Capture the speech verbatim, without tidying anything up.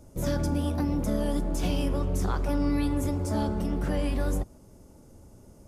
Tucked me under the table, talking rings and talking cradles.